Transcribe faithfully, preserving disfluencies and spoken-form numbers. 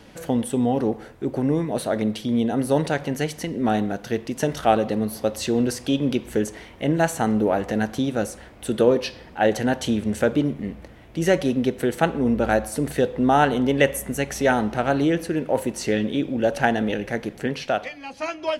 Alfonso Moro, Ökonom aus Argentinien, am Sonntag, den sechzehnten Mai in Madrid die zentrale Demonstration des Gegengipfels Enlazando Alternativas, zu Deutsch Alternativen verbinden. Dieser Gegengipfel fand nun bereits zum vierten Mal in den letzten sechs Jahren parallel zu den offiziellen E U-Lateinamerika-Gipfeln statt.